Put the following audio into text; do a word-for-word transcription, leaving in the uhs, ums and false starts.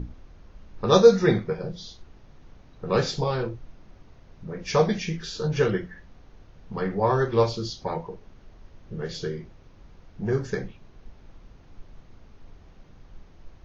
Another drink, perhaps? And I smile. My chubby cheeks angelic, my wire glasses sparkle, and I say, no thank you.